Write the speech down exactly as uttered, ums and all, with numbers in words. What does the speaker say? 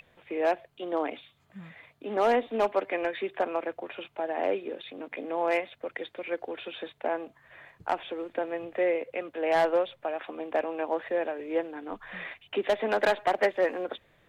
ciudad y no es. Y no es no porque no existan los recursos para ello, sino que no es porque estos recursos están absolutamente empleados para fomentar un negocio de la vivienda, ¿no? Quizás en otras partes, en otras